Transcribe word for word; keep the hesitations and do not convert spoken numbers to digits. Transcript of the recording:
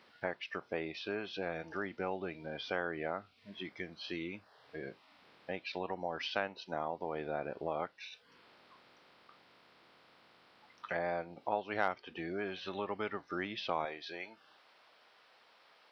extra faces and rebuilding this area. As you can see, it makes a little more sense now the way that it looks. And all we have to do is a little bit of resizing